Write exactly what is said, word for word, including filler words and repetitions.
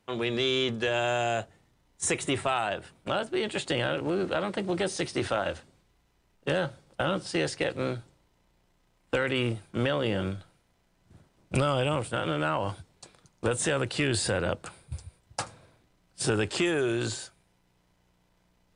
We need uh, sixty-five. Well, that'd be interesting. I, we, I don't think we'll get sixty-five. Yeah, I don't see us getting thirty million. No, I don't. Not in an hour. Let's see how the queue's set up. So the queues